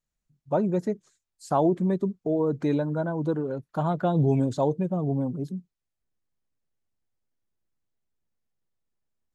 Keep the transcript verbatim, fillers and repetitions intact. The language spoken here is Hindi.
भाई वैसे साउथ में तुम ओ, तेलंगाना उधर कहाँ कहाँ घूमे हो? साउथ में कहाँ घूमे हो भाई तुम?